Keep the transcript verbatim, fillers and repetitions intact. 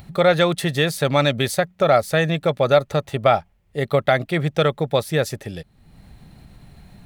ଦାବି କରାଯାଉଛି ଯେ ସେମାନେ ବିଷାକ୍ତ ରାସାୟନିକ ପଦାର୍ଥ ଥିବା ଏକ ଟାଙ୍କି ଭିତରକୁ ପଶି ଆସିଥିଲେ ।